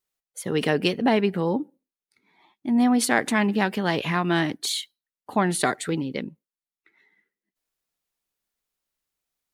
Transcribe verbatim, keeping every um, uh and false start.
So we go get the baby pool, and then we start trying to calculate how much cornstarch we needed.